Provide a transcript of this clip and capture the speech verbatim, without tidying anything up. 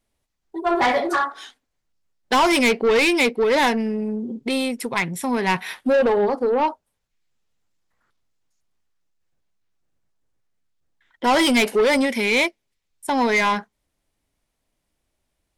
Thế con gái vẫn học. Đó thì ngày cuối ngày cuối là đi chụp ảnh xong rồi là mua đồ các thứ đó. Đó thì ngày cuối là như thế. Xong rồi à,